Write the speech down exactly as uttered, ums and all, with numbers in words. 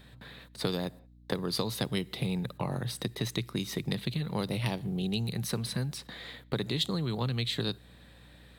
so that the results that we obtain are statistically significant or they have meaning in some sense. But additionally, we want to make sure that